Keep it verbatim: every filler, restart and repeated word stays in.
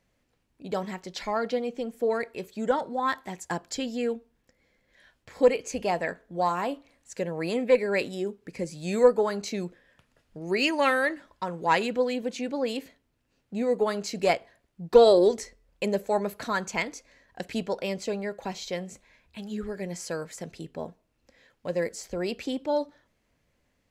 You don't have to charge anything for it. If you don't want, that's up to you. Put it together. Why? It's going to reinvigorate you because you are going to relearn on why you believe what you believe. You are going to get gold in the form of content of people answering your questions, and you are going to serve some people. Whether it's three people